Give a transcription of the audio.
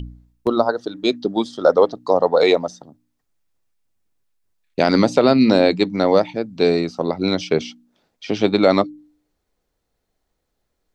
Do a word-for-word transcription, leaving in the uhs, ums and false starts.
كل حاجة في البيت تبوظ في الأدوات الكهربائية مثلا. يعني مثلا جبنا واحد يصلح لنا الشاشة. الشاشة دي لقيناها.